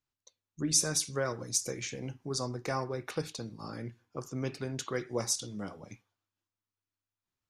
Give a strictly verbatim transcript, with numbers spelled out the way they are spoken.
Recess railway station was on the Galway-Clifton line of the Midland Great Western Railway.